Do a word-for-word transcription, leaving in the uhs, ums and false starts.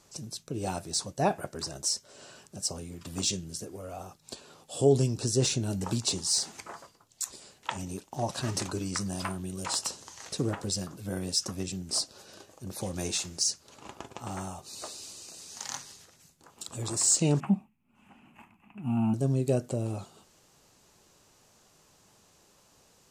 It's pretty obvious what that represents. That's all your divisions that were uh, holding position on the beaches. And you all kinds of goodies in that army list to represent the various divisions and formations. Uh, there's a sample. Uh, then we've got the